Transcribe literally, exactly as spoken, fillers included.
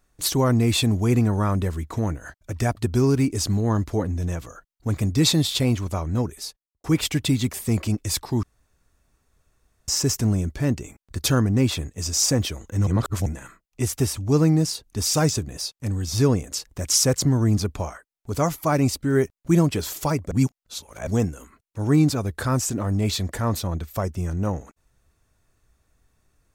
To our nation waiting around every corner, adaptability is more important than ever. When conditions change without notice, quick strategic thinking is crucial. Consistently impending, determination is essential in overcoming them. It's this willingness, decisiveness, and resilience that sets Marines apart. With our fighting spirit, we don't just fight, but we win them. Marines are the constant our nation counts on to fight the unknown.